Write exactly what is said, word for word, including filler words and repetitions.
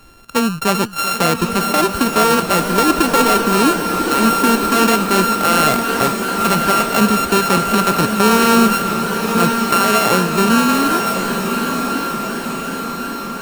Please does it say, because some people, like many people like me, you see kind of this, uh, like, kind of black empty space and kind of like an orange, like, spiral or ring.